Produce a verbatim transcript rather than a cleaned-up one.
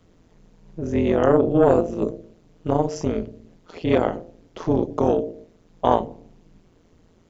There was nothing here to go on.